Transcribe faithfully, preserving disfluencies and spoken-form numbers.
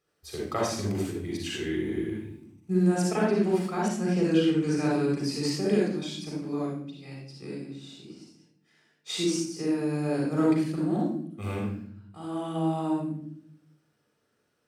Це кастинг був якийсь чи. Насправді був кастинг, я дуже люблю згадувати цю історію, тому що це було п'ять шість років тому. Угу. А,